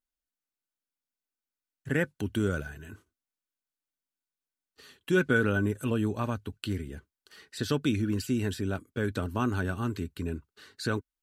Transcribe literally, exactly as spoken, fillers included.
Repputyöläinen. Työpöydälläni lojuu avattu kirja. Se sopii hyvin siihen, sillä pöytä on vanha ja antiikkinen. Se on